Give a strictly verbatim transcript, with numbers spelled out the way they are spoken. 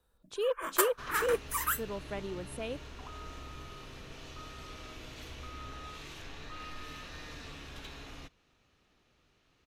Cheep, cheep, cheep, little Freddie would say.